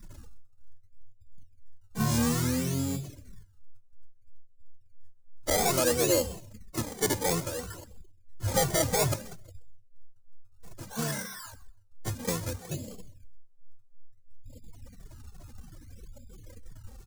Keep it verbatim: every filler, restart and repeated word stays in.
なるほど。